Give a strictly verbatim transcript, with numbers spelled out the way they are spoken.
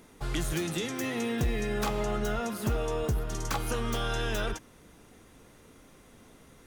И среди миллионов звезд самая